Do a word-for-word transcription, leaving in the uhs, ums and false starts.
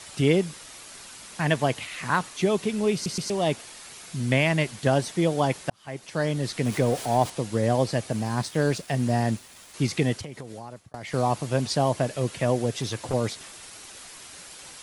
did kind of like half jokingly say like, man, it does feel like the hype train is going to go off the rails at the Masters, and then he's going to take a lot of pressure off of himself at Oak Hill, which is, of course,